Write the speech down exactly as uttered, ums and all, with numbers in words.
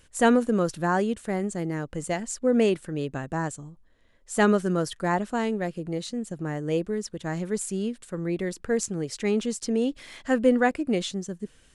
Some of the most valued friends I now possess were made for me by Basil. Some of the most gratifying recognitions of my labors which I have received from readers personally strangers to me have been recognitions of the